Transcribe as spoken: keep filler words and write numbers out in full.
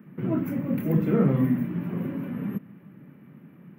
করছে করছে না